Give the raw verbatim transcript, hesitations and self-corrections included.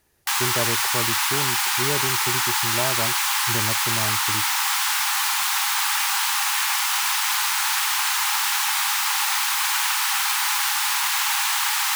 sind dabei Koalitionen quer den politischen Lagern in der nationalen Politik.